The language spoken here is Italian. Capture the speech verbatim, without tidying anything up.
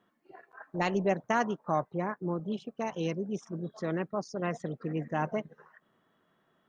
La libertà di copia, modifica e ridistribuzione possono essere utilizzate